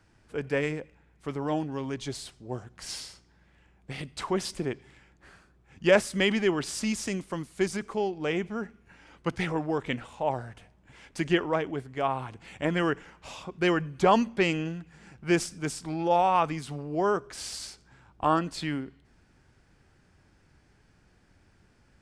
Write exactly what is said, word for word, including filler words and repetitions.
a day for their own religious works. They had twisted it. Yes, maybe they were ceasing from physical labor, but they were working hard to get right with God. And they were they were dumping this, this law, these works onto